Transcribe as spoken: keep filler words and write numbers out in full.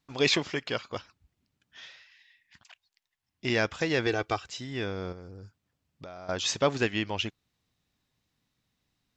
me réchauffe le cœur, quoi. Et après, il y avait la partie, euh, bah, je sais pas, vous aviez mangé.